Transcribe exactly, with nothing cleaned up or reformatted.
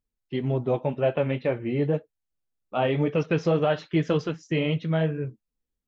que mudou completamente a vida. Aí muitas pessoas acham que isso é o suficiente, mas